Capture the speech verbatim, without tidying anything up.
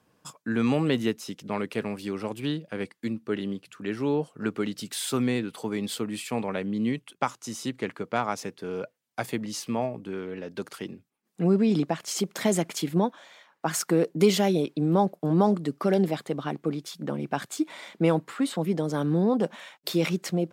Le monde médiatique dans lequel on vit aujourd'hui, avec une polémique tous les jours, le politique sommé de trouver une solution dans la minute, participe quelque part à cet euh, affaiblissement de la doctrine. Oui, oui, il y participe très activement. Parce que déjà, il manque, on manque de colonne vertébrale politique dans les partis, mais en plus, on vit dans un monde qui est rythmé